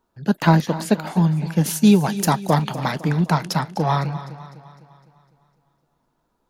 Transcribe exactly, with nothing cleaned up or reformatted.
不太熟悉漢語嘅思維習慣同埋表達習慣